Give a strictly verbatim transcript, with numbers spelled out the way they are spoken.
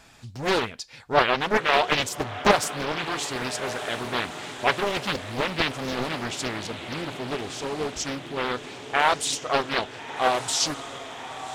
Brilliant. Right, I remember it now, and it's the best the Universe series has ever been. I can only keep one game from the Universe series, a beautiful little solo two-player, abs- uh, you know, uh,